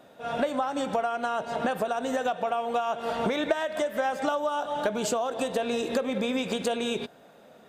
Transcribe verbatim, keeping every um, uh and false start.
नहीं वहाँ नहीं पढ़ाना, मैं फलानी जगह पढ़ाऊंगा। मिल बैठ के फैसला हुआ, कभी शौहर की चली, कभी बीवी की चली।